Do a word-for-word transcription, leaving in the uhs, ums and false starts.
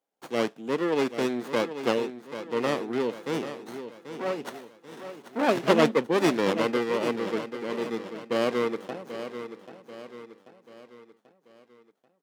Like, literally things that don't, they're not real things. Right. Right. But like the boogeyman under the, under the, under the bed or in the closet.